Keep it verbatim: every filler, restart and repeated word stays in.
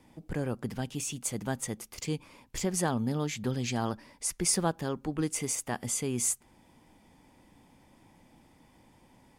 Pro rok dva tisíce dvacet tři převzal Miloš Doležal, spisovatel, publicista, esejist.